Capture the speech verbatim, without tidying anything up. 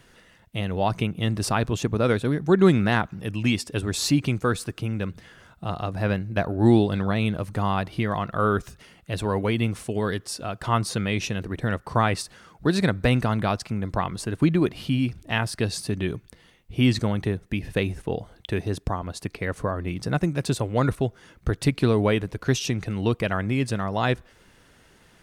and walking in discipleship with others. So we're doing that, at least, as we're seeking first the kingdom uh, of heaven, that rule and reign of God here on earth, as we're waiting for its uh, consummation at the return of Christ. We're just going to bank on God's kingdom promise, that if we do what He asks us to do, He's going to be faithful to His promise to care for our needs. And I think that's just a wonderful, particular way that the Christian can look at our needs in our life.